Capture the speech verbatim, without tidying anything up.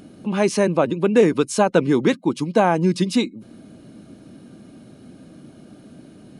hay xen vào những vấn đề vượt xa tầm hiểu biết của chúng ta như chính trị.